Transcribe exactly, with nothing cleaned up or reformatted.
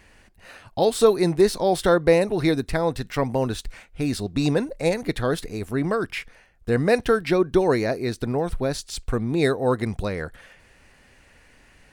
Also in this all-star band, we'll hear the talented trombonist Hazel Beeman and guitarist Avery Murch. Their mentor, Joe Doria, is the Northwest's premier organ player.